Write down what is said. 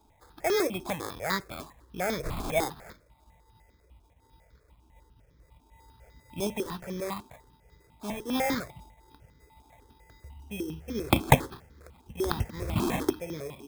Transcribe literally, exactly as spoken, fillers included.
I'm going to tell you after. None of the job. Maybe I can nap right now. Mm-hmm. Yeah, I like that.